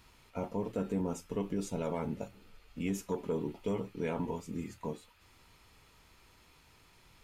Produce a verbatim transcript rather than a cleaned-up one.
Aporta temas propios a la banda y es coproductor de ambos discos.